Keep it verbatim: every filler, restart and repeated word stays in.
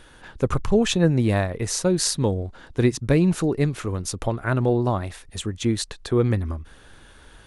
The proportion in the air is so small that its baneful influence upon animal life is reduced to a minimum.